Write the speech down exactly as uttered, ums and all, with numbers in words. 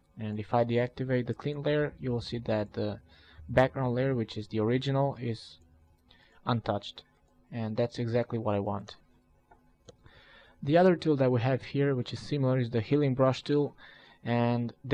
And if I deactivate the clean layer, you will see that the background layer, which is the original, is untouched, and that's exactly what I want. The other tool that we have here, which is similar, is the healing brush tool, and